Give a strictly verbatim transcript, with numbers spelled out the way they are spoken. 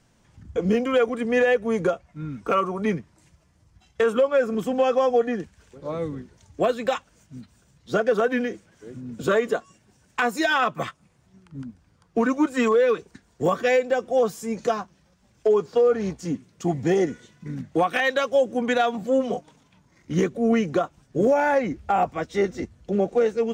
Mindu ya kuti mira ekuiga mm. kana kuti kudini as long as musumo wake wako dini wawi wazika mm. zake zadini mm. zaita asi apa mm. uri kuti wewe wakaenda kosika authority to bury mm. wakaenda kokumbira mfumo yekuwiga why apa chete kumwe kwese